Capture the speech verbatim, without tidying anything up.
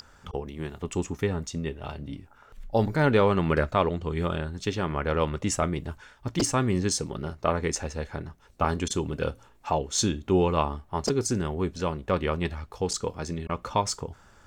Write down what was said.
头里面、啊、都做出非常经典的案例。哦、我们刚才聊完了我们两大龙头以后，那接下来我们聊聊我们第三名、啊啊、第三名是什么呢？大家可以猜猜看、啊、答案就是我们的好事多啦、啊、这个字呢，我也不知道你到底要念它 Costco 还是念它 Costco。